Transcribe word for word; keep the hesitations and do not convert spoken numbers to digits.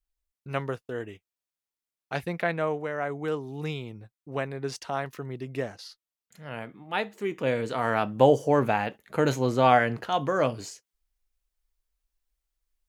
Number thirty. I think I know where I will lean when it is time for me to guess. All right, my three players are uh, Bo Horvat, Curtis Lazar, and Kyle Burrows.